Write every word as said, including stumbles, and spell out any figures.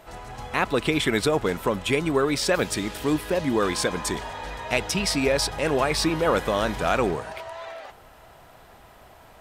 Application is open from January seventeenth through February seventeenth at T C S N Y C marathon dot org.